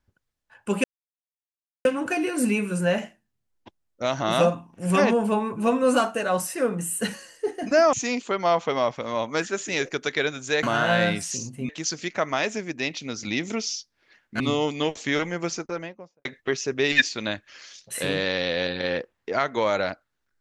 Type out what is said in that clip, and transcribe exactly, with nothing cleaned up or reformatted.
Porque eu nunca li os livros, né? Aham. Va- É, Vamos, vamos, vamos nos alterar aos filmes. não, sim, foi mal, foi mal, foi mal. Mas assim, o que eu tô querendo dizer é Ah, sim, mais entendi. que isso fica mais evidente nos livros. No, no filme você também consegue perceber isso, né? Sim. É, agora.